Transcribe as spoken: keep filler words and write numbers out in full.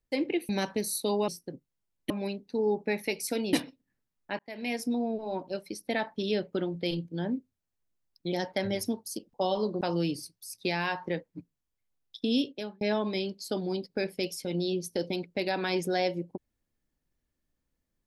sempre fui uma pessoa muito perfeccionista. Até mesmo eu fiz terapia por um tempo, né? E até mesmo o psicólogo falou isso, psiquiatra, que eu realmente sou muito perfeccionista, eu tenho que pegar mais leve